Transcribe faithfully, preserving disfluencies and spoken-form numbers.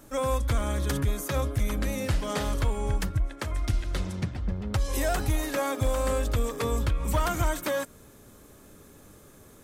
Trocar, já esqueceu que me barrou. E eu que já gosto, vou arrastar.